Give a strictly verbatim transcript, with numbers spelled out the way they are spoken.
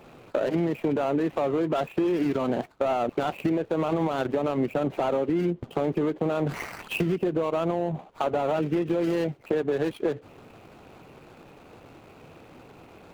این نشون دهنده فضای بسته ایرانه و نسلی مثل من و مرجان هم میشن فراری تا اینکه بتونن چیزی که دارن و حداقل یه جایی که بهش